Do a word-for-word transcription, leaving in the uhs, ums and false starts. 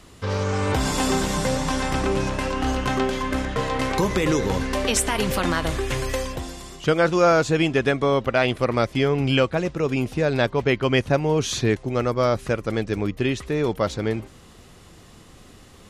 COPE Lugo. Estar informado. Son as dúas e vinte, tempo para a información local e provincial na COPE. Comezamos eh, cunha nova certamente moi triste, o pasamento